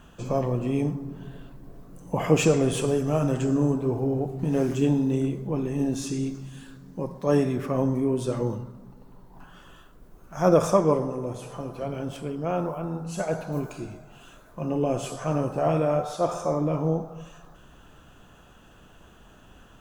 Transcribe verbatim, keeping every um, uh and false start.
الشيطان الرجيم وحشر لسليمان جنوده من الجن والإنس والطير فهم يوزعون. هذا خبر من الله سبحانه وتعالى عن سليمان وعن سعة ملكه، وأن الله سبحانه وتعالى سخر له